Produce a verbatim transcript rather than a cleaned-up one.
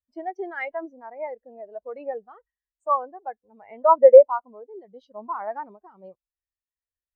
சின்ன சின்ன ஐட்டம்ஸ் நிறைய இருக்குங்க இதில், பொடிகள் தான். ஸோ வந்து பட் நம்ம எண்ட் ஆஃப் த டே பார்க்கும்போது இந்த டிஷ் ரொம்ப அழகாக நமக்கு அமையும்.